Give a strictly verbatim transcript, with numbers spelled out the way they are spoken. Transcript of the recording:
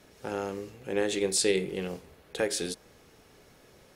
Um, and as you can see, you know, Texas